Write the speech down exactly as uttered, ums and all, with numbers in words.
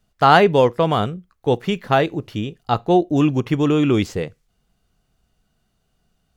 তাই বৰ্তমান কফি খাই উঠি আকৌ ঊল গুঠিবলৈ লৈছে